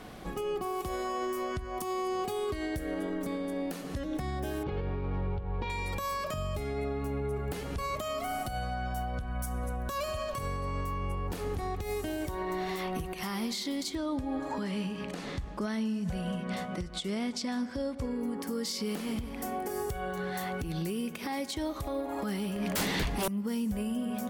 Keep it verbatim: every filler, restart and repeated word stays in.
一开始就误会关于你的倔强和不妥协，一离开就后悔，因为你